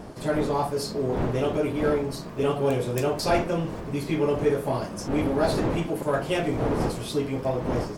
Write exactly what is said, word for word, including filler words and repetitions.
attorney's office, or they don't go to hearings, they don't go anywhere, so they don't cite them, these people don't pay their fines. We've arrested people for our camping purposes for sleeping in public places.